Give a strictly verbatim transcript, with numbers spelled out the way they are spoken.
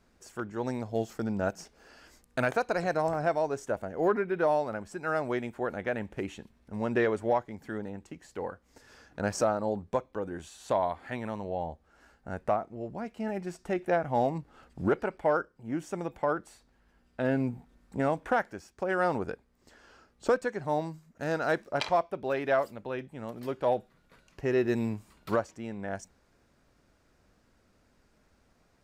It's for drilling the holes for the nuts. And I thought that I had to have all this stuff. I ordered it all, and I was sitting around waiting for it, and I got impatient. And one day I was walking through an antique store, and I saw an old Buck Brothers saw hanging on the wall. And I thought, well, why can't I just take that home, rip it apart, use some of the parts, and, you know, practice, play around with it. So I took it home, and I, I popped the blade out, and the blade, you know, it looked all pitted and rusty and nasty.